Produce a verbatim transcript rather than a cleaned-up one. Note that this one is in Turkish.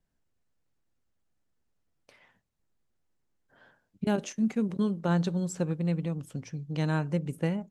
Ya çünkü bunun bence bunun sebebi ne biliyor musun? Çünkü genelde bize